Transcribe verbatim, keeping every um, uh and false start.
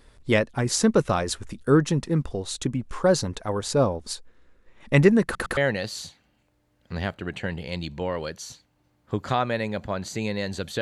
Yet I sympathize with the urgent impulse to be present ourselves. And in the fairness, and I have to return to Andy Borowitz, who, commenting upon C N N's obsession